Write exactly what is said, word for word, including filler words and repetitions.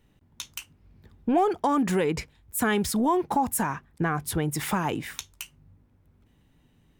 one hundred times one quarter na twenty-five.